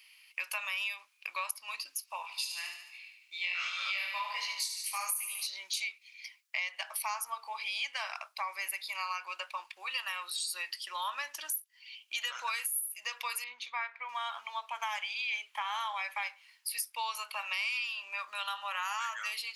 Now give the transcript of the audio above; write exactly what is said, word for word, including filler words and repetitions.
Eu também eu, eu gosto muito de esporte, né? E aí é bom que a gente faz o seguinte, a gente é, faz uma corrida, talvez aqui na Lagoa da Pampulha, né, os dezoito quilômetros, e depois, e depois a gente vai para uma numa padaria e tal, aí vai sua esposa também, meu, meu namorado, e a gente